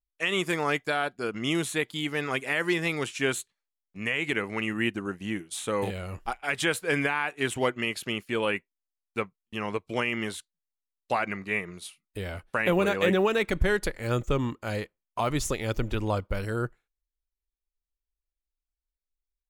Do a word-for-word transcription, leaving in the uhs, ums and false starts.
anything like that. The music, even like everything was just negative when you read the reviews. So yeah. I, I just, and that is what makes me feel like the, you know, the blame is Platinum Games. Yeah. Frankly. And when I, like, and then when I compare it to Anthem, I obviously Anthem did a lot better.